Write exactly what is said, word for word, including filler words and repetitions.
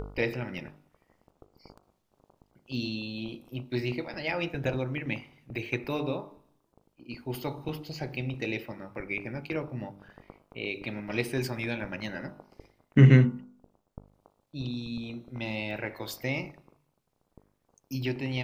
tres de la mañana. Y, y pues dije, bueno, ya voy a intentar dormirme. Dejé todo y justo, justo saqué mi teléfono porque dije, no quiero como eh, que me moleste el sonido en la mañana, ¿no? Uh-huh. Y me recosté y yo tenía